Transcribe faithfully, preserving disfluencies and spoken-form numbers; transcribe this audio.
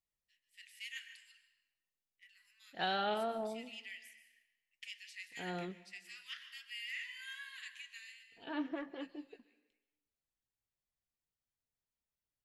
في الفرق دول اللي هما المفروض اه. cheerleaders كده، شايفاها اه. كده، شايفاها واحدة ب كده، I love it.